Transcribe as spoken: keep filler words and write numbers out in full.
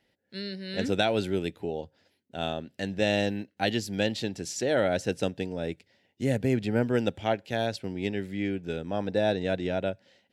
Mm-hmm. And so that was really cool. Um, and then I just mentioned to Sarah, I said something like, yeah, babe, do you remember in the podcast when we interviewed the mom and dad and yada, yada?